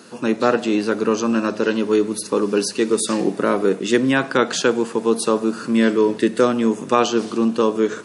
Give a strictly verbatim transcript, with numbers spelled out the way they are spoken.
Najbardziej zagrożone na terenie województwa lubelskiego są uprawy ziemniaka, krzewów owocowych, chmielu, tytoniów, warzyw gruntowych.